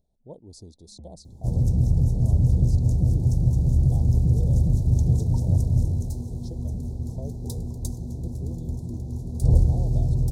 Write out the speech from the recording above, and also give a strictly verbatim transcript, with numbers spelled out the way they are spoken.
What was his disgust, however, on tasting the food, he found the bread made of chalk, the chicken, cardboard, and the brilliant fruit, a alabaster